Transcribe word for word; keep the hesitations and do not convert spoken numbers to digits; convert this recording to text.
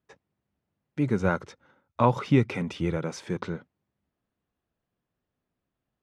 Wie gesagt, auch hier kennt jeder das Viertel.